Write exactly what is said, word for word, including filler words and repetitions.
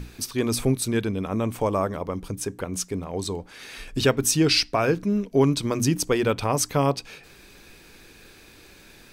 Das funktioniert in den anderen Vorlagen aber im Prinzip ganz genauso. Ich habe jetzt hier Spalten und man sieht es bei jeder Taskcard.